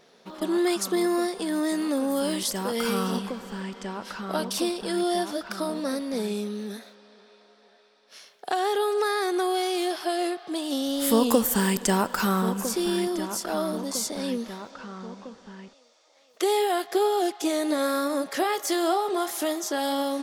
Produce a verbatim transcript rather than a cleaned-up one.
What makes me want you in the worst way? Why can't you ever call my name? I don't mind the way you hurt me. Vocalfy dot com. To you it's all the same. There I go again now. Cry to all my friends out.